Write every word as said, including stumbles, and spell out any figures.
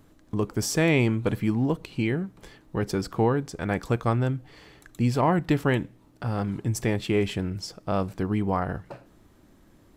look the same, but if you look here where it says chords and I click on them, these are different um, instantiations of the rewire.